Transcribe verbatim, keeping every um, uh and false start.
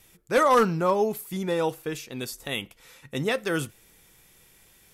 There are no female fish in this tank, and yet there's